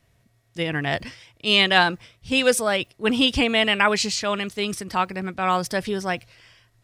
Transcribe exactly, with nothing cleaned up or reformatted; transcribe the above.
the internet. And um, he was like, when he came in and I was just showing him things and talking to him about all the stuff, he was like,